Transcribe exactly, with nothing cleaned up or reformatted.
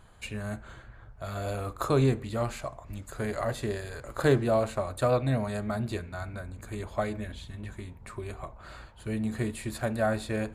实人呃课业比较少，你可以而且课业比较少，教的内容也蛮简单的，你可以花一点时间就可以处理好，所以你可以去参加一些